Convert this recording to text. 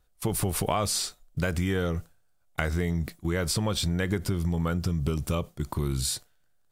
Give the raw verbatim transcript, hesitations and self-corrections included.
for, for, for us that year, I think we had so much negative momentum built up because